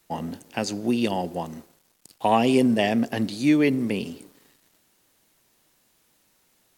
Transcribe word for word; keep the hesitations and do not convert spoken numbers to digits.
one as we are one, I in them and you in me.